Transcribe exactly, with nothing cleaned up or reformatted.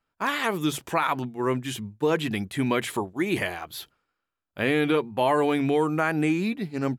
I have this problem where I'm just budgeting too much for rehabs. I end up borrowing more than I need, and I'm